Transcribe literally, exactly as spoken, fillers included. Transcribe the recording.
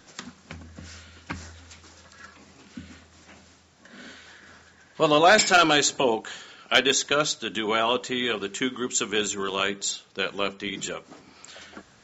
Well, the last time I spoke, I discussed the duality of the two groups of Israelites that left Egypt.